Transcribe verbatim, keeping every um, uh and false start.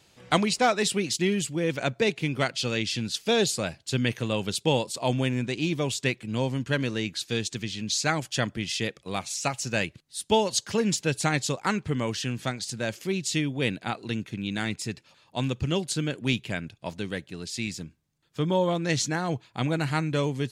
And we start this week's news with a big congratulations, firstly, to Mikolova Sports on winning the EvoStick Northern Premier League's First Division South Championship last Saturday. Sports clinched the title and promotion thanks to their three two win at Lincoln United on the penultimate weekend of the regular season. For more on this now, I'm going to hand over